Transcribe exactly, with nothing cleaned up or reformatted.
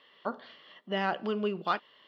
that when we watch